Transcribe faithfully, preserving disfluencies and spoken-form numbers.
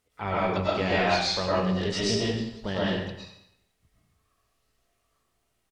out of gas from a distant planet.